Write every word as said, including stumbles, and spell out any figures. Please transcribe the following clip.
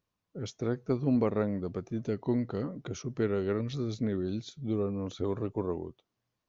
Es tracta d'un barranc de petita conca que supera grans desnivells durant el seu recorregut.